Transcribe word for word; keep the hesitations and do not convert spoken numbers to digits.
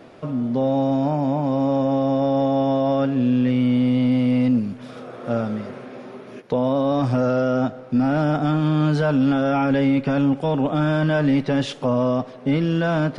الضالين آمين. طه ما أنزلنا عليك القرآن لتشقى إلا